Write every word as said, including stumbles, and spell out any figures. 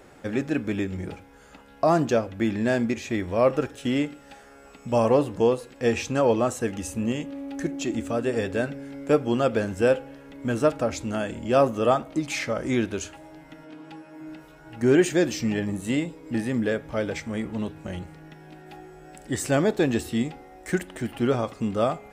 evlidir bilinmiyor. Ancak bilinen bir şey vardır ki Barozboz eşine olan sevgisini Kürtçe ifade eden ve buna benzer mezar taşına yazdıran ilk şairdir. Görüş ve düşüncelerinizi bizimle paylaşmayı unutmayın. İslamiyet öncesi Kürt kültürü hakkında